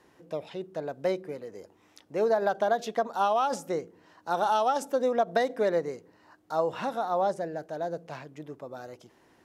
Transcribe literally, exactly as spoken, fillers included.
توحید ته لبیک ویل دی دیو د الله تعالی چې کوم آواز دی هغه آواز ته دیو لبیک ویل دی او هغه آواز الله تعالی د تهجد په باره کې